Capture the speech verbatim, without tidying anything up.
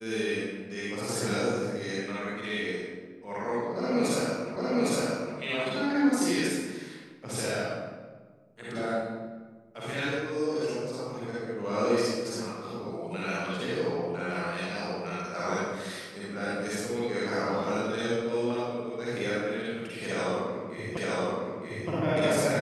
de, de cosas aceleradas que no requiere ahorro, lo podemos hacer, lo podemos hacer. Y nosotros no así es. O sea, en plan, al final de todo, es una cosa muy calculada y siempre se nos pasa como una de la noche, o una de la mañana, o una de la tarde. En plan, es como que acabamos de tener toda una puta gigante en el refrigerador, porque, porque ya está